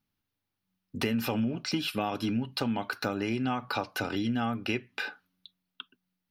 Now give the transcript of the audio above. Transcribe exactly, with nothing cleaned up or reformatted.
Denn vermutlich war die Mutter Magdalena Katharina geb.